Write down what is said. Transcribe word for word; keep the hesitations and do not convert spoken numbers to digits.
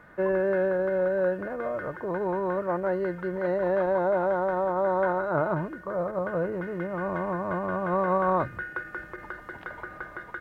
never go on a yedime